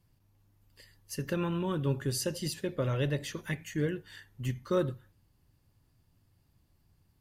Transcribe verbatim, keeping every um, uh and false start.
Cet amendement est donc satisfait par la rédaction actuelle du code.